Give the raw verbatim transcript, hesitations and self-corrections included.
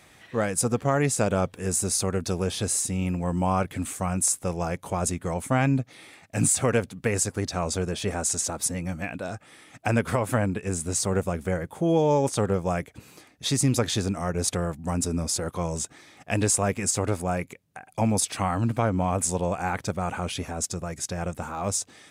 Right. So the party setup is this sort of delicious scene where Maud confronts the like quasi-girlfriend and sort of basically tells her that she has to stop seeing Amanda. And the girlfriend is this sort of like very cool, sort of like, she seems like she's an artist or runs in those circles and just like is sort of like almost charmed by Maud's little act about how she has to like stay out of the house.